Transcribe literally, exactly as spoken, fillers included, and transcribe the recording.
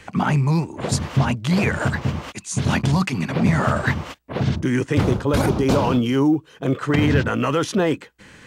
My moves, my gear. It's like looking in a mirror. Do you think they collected data on you and created another snake?